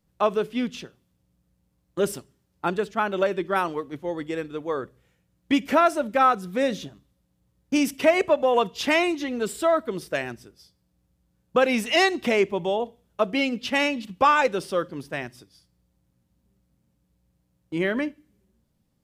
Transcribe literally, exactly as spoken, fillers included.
of the future. Listen, I'm just trying to lay the groundwork before we get into the Word. Because of God's vision, He's capable of changing the circumstances, but He's incapable of being changed by the circumstances. You hear me?